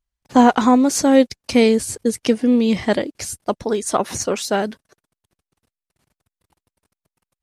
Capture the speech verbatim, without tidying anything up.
"That homicide case is giving me headaches," the police officer said.